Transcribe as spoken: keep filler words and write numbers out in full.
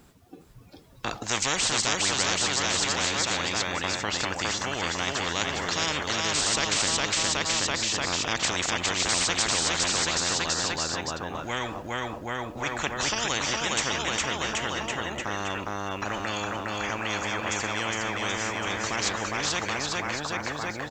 Uh, the verses that we read this morning, First Timothy four, nine to eleven, come in this section, section, section, um, actually from verses six to eleven, where, where, where we could call it an interlude. Um, um, I don't know, I don't know how many of you are familiar with, with classical music, music, music, music.